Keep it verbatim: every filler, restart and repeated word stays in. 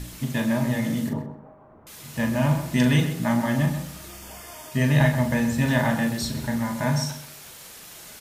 Pidana yang ini tuh. Pidana, pilih namanya, pilih icon pensil yang ada di sulkan atas.